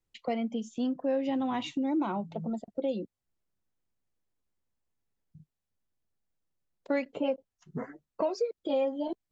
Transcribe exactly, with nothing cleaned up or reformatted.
de quarenta e cinco eu já não acho normal, pra começar por aí. Porque, com certeza,